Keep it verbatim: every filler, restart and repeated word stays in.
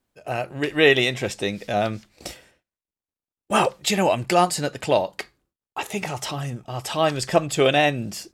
uh, re- really interesting. Um, well, do you know what? I'm glancing at the clock. I think our time our time has come to an end.